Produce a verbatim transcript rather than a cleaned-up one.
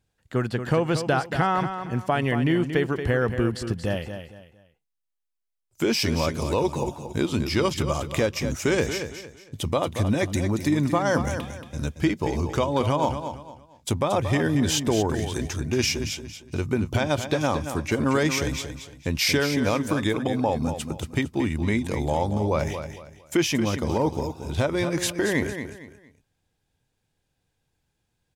Go to tecovas dot com and find your new favorite pair of boots today. Fishing like a local isn't just about catching fish. It's about connecting with the environment and the people who call it home. It's about hearing the stories and traditions that have been passed down for generations and sharing unforgettable moments with the people you meet along the way. Fishing like a local is having an experience.